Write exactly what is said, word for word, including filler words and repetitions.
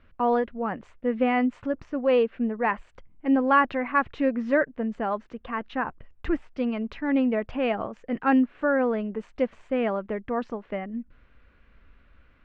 All at once the van slips away from the rest, and the latter have to exert themselves to catch up, twisting and turning their tails, and unfurling the stiff sail of their dorsal fin.